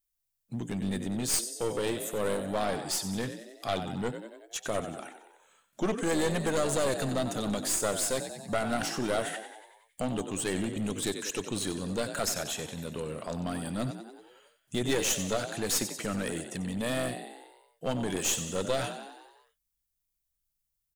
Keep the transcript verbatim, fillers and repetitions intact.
bugün dinlediğimiz Away for a While isimli albümü çıkardılar. Grup üyelerini biraz daha yakından tanımak istersek, Bernhard Schuller on dokuz Eylül bin dokuz yüz yetmiş dokuz yılında Kassel şehrinde doğuyor Almanya'nın. yedi yaşında klasik piyano eğitimine, on bir yaşında da